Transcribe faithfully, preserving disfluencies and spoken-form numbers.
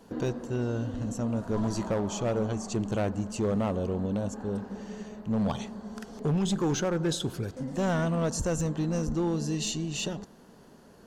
Repet, înseamnă că muzica ușoară, hai să zicem tradițională românească, nu moare. O muzică ușoară de suflet. Da, anul acesta se împlinesc douăzeci și șapte.